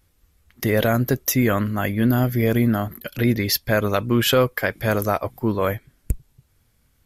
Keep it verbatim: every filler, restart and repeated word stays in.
Dirante tion la juna virino ridis per la buŝo kaj per la okuloj.